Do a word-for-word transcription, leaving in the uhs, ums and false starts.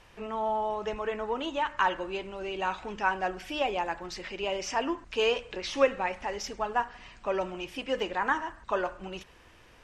de Moreno Bonilla al Gobierno de la Junta de Andalucía y a la Consejería de Salud que resuelva esta desigualdad con los municipios de Granada, con los municipios